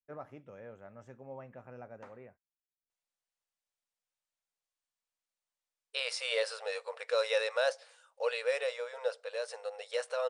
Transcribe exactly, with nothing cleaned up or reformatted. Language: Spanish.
Es bajito, ¿eh? O sea, no sé cómo va a encajar en la categoría. Y sí, eso es medio complicado. Y además, Oliveira, yo vi unas peleas en donde ya estaban